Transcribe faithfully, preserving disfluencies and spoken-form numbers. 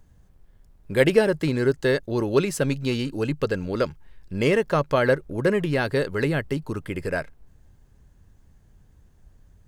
கடிகாரத்தை நிறுத்த ஒரு ஒலி சமிக்ஞையை ஒலிப்பதன் மூலம் நேரக்காப்பாளர் உடனடியாக விளையாட்டை குறுக்கிடுகிறார்.